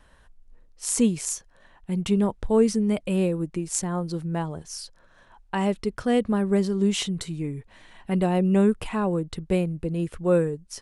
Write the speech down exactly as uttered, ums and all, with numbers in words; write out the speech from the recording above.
Cease, and do not poison the air with these sounds of malice. I have declared my resolution to you, and I am no coward to bend beneath words.